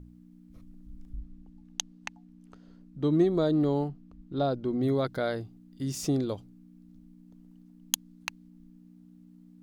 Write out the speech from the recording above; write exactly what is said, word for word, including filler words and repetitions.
Domi ma nyo la domi wakai isin lo.